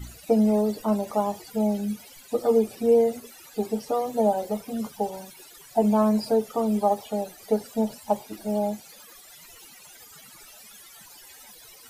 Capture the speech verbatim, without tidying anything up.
Fingers on a glass ring will overhear the whistle they are looking for, a non-circling vulture just sniffs at the air.